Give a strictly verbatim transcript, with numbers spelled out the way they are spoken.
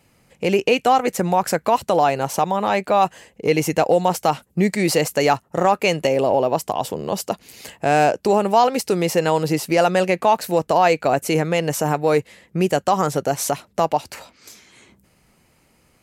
Eli ei tarvitse maksaa kahta lainaa samaan aikaan, eli sitä omasta nykyisestä ja rakenteilla olevasta asunnosta. Tuohon valmistumisen on siis vielä melkein kaksi vuotta aikaa, että siihen mennessähän voi mitä tahansa tässä tapahtua.